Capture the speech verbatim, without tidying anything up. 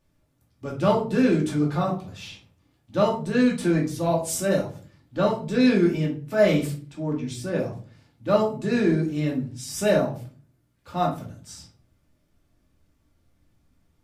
But don't do to accomplish. Don't do to exalt self. Don't do in faith toward yourself. Don't do in self-confidence.